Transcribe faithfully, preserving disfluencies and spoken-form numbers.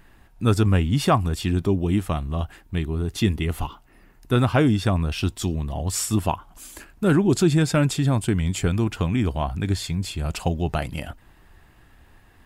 那这每一项呢，其实都违反了美国的间谍法。但是还有一项呢是阻挠司法。那如果这些三十七项罪名全都成立的话，那个刑期啊超过百年。